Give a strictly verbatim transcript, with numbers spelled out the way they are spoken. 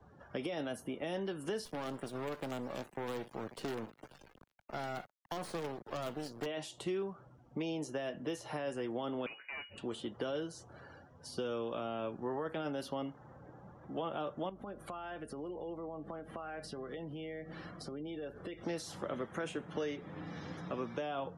Again, that's the end of this one, because we're working on the F four A four two. Uh, also, uh, this dash two means that this has a one-way, which it does. So uh, we're working on this one. One, uh, one point five, it's a little over one point five, so we're in here. So we need a thickness of a pressure plate of about